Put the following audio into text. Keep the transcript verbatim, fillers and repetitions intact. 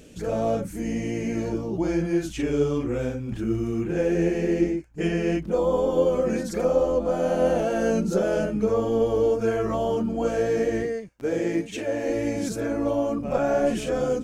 God feel when his children today ignore his commands and go their own way? They chase their own passions